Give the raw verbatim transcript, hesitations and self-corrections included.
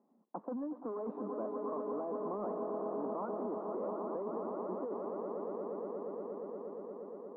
A sudden inspiration flashed across the lad's mind, and advancing a step, he bade him desist.